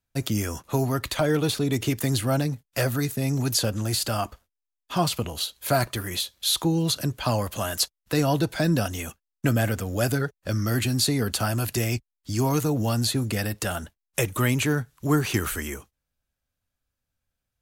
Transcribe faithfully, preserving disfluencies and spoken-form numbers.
Like you, who work tirelessly to keep things running, everything would suddenly stop. Hospitals, factories, schools, and power plants, they all depend on you. No matter the weather, emergency, or time of day, you're the ones who get it done. At Grainger, we're here for you.